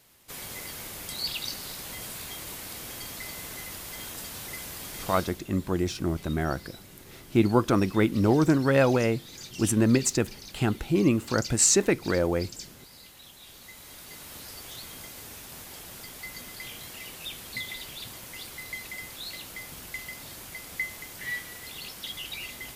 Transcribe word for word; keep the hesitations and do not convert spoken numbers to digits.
project in British North America. He had worked on the Great Northern Railway, was in the midst of campaigning for a Pacific Railway,